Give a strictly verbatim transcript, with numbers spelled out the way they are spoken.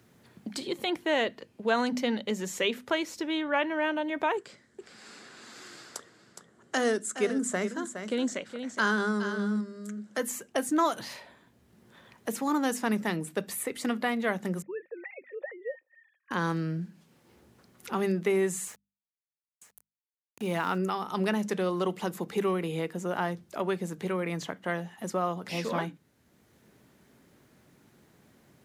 Do you think that Wellington is a safe place to be riding around on your bike? Uh, it's getting, uh, safer. getting safer. Getting safer. Getting safer. Um, um, it's it's not. It's one of those funny things. The perception of danger, I think, is. Um, I mean, there's. Yeah, I'm not. I'm going to have to do a little plug for pedal ready here because I I work as a pedal ready instructor as well occasionally. Sure.